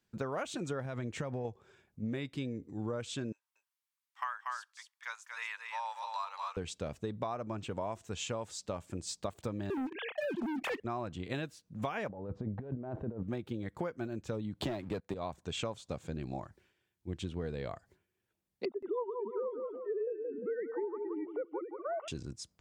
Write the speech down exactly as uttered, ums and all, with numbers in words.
The Russians are having trouble making Russian parts because they involve a lot of other stuff. They bought a bunch of off-the-shelf stuff and stuffed them in technology. And it's viable. It's a good method of making equipment until you can't get the off-the-shelf stuff anymore, which is where they are. It's